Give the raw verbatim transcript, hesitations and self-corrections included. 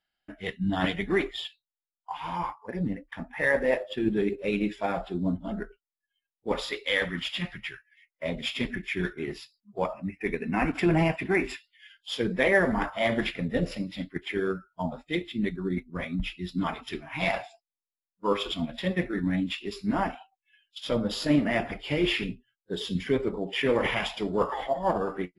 at ninety degrees. Ah, wait a minute, compare that to the eighty-five to one hundred. What's the average temperature? Average temperature is what? Let me figure that, ninety-two and a half degrees. So there, my average condensing temperature on the fifteen degree range is ninety-two and a half, versus on the ten degree range is ninety. So in the same application, the centrifugal chiller has to work harder